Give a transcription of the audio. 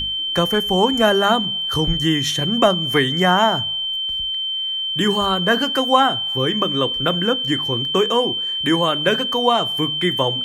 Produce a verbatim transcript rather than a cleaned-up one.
Cà phê phố Nha Lam không gì sánh bằng vị nha. Điều hòa Nagakawa với màng lọc năm lớp diệt khuẩn tối ưu. Điều hòa Nagakawa vượt kỳ vọng